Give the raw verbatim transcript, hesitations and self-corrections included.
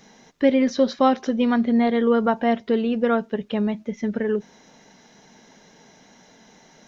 Per il suo sforzo di mantenere il web aperto e libero e perché mette sempre lo